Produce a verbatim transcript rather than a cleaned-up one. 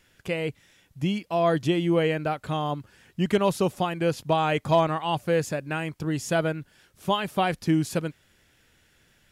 K D R J U A N dot com. You can also find us by calling our office at nine three seven, five five two, seven